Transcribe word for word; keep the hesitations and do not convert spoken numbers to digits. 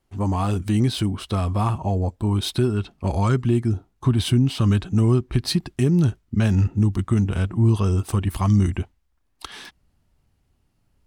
hvor meget vingesus der var over både stedet og øjeblikket, kunne det synes som et noget petit emne, manden nu begyndte at udrede for de fremmødte.